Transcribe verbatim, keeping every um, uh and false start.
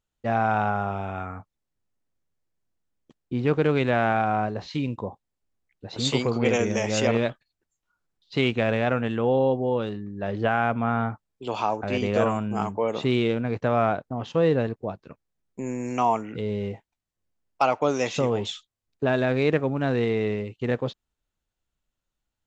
La, y yo creo que la, la cinco la La cinco fue cinco que muy era el épica. Que desierto. agrega- sí, que agregaron el lobo, el- la llama, Los autitos, me agregaron, acuerdo. sí, una que estaba, no, eso era del cuatro. No, Eh, ¿para cuál decís Zoe, vos? la, la que era como una de, que era cosa